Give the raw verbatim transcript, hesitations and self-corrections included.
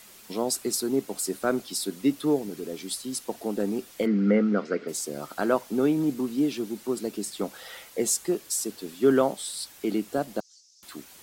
vengeance est sonnée pour ces femmes qui se détournent de la justice pour condamner elles-mêmes leurs agresseurs. Alors, Noémie Bouvier, je vous pose la question. Est-ce que cette violence est l'étape d'un tout ?